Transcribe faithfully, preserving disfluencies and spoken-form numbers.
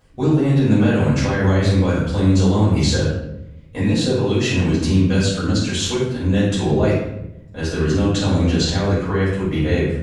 "We'll land in the meadow and try rising by the plains alone," he said. In this evolution, it was deemed best for Mister Swift and Ned to alight, as there was no telling just how the craft would behave.